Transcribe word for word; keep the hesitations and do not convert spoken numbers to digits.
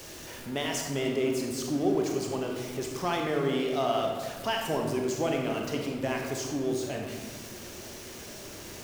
Mask mandates in school, which was one of his primary uh, platforms that he was running on, taking back the schools and